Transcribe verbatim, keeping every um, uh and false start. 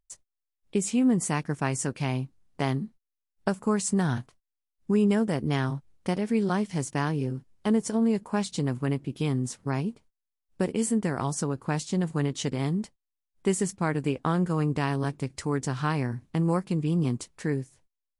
Is human sacrifice okay, then? Of course not. We know that now, that every life has value, and it's only a question of when it begins, right? But isn't there also a question of when it should end? This is part of the ongoing dialectic towards a higher, and more convenient, truth.